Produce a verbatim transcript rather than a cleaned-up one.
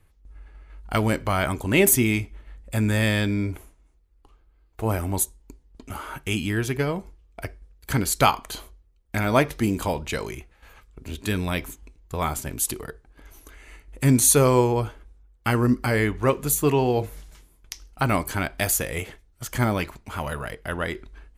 I went by Uncle Nancy, and then, boy, almost eight years ago, I kind of stopped. And I liked being called Joey. I just didn't like the last name Stewart. And so I rem- I wrote this little, I don't know, kind of essay. That's kind of like how I write. I write